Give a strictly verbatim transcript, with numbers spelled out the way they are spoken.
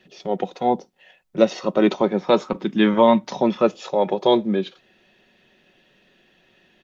qui sont importantes. Là, ce sera pas les trois quatre phrases, ce sera peut-être les vingt trente phrases qui seront importantes, mais je